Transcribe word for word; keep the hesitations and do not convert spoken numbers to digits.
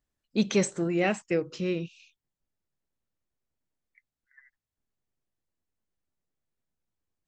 ¿Y qué estudiaste o qué?